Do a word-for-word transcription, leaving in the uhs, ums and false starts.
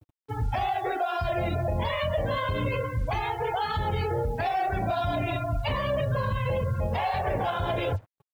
Everybody, everybody, everybody, everybody, everybody, everybody.